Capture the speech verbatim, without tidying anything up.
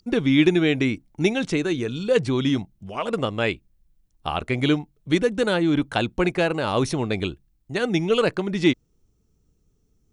ന്റെ വീടിന് വേണ്ടി നിങ്ങൾ ചെയ്ത എല്ലാ ജോലിയും വളരെ നന്നായി. ആർക്കെങ്കിലും വിദഗ്ധനായ ഒരു കൽപ്പണിക്കാരനെ ആവശ്യമുണ്ടെങ്കിൽ ഞാൻ നിങ്ങളെ റെക്കമെൻഡ് ചെയ്യും.